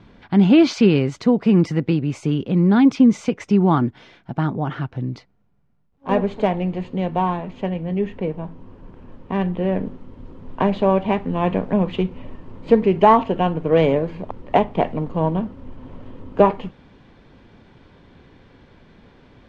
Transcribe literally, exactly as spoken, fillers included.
And here she is talking to the B B C in nineteen sixty-one about what happened. I was standing just nearby selling the newspaper, and um, I saw it happen. I don't know, she simply darted under the rails at Tattenham Corner, got to